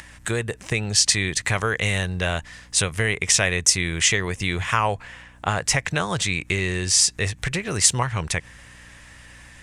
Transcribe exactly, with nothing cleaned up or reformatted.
good things to, to cover. And uh, so very excited to share with you how uh, technology is, is particularly smart home tech.